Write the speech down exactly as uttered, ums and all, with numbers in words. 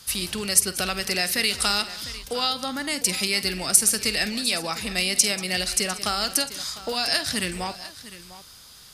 في تونس للطلبة الأفارقة وضمانات حياد المؤسسة الأمنية وحمايتها من الاختراقات وآخر المعطيات